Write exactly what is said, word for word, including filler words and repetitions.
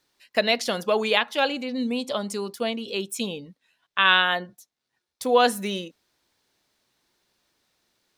connections, but we actually didn't meet until twenty eighteen. And towards the